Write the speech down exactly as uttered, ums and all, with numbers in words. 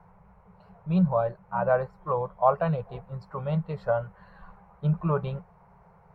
Meanwhile, others explored alternative instrumentation, including